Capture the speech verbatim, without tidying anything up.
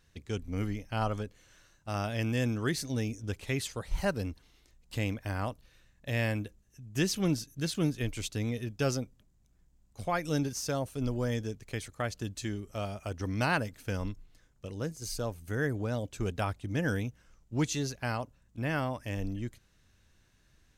a good movie out of it. Uh, and then recently, The Case for Heaven came out, and this one's this one's interesting. It doesn't quite lend itself in the way that The Case for Christ did to uh, a dramatic film, but it lends itself very well to a documentary, which is out now, and you can